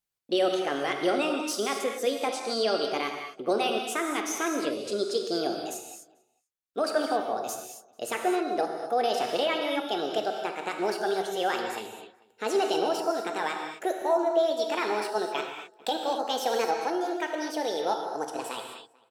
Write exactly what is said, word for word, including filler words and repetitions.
利用期間はよねんしがつついたち金曜日からごねんさんがつさんじゅういちにち金曜日です。申し込み方法です。昨年度高齢者ふれあい入浴券を受け取った方、申し込みの必要はありません。初めて申し込む方は区ホームページから申し込むか、健康保険証など本人確認書類をお持ちください。